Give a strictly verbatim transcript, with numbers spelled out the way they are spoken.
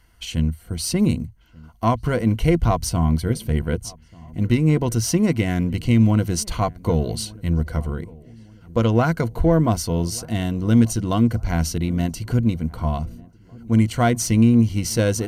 for singing. Opera and K-pop songs are his favorites, and being able to sing again became one of his top goals in recovery. But a lack of core muscles and limited lung capacity meant he couldn't even cough. When he tried singing, he says it